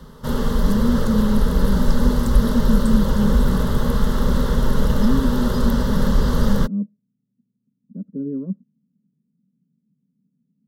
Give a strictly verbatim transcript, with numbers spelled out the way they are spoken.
That's going to be a rough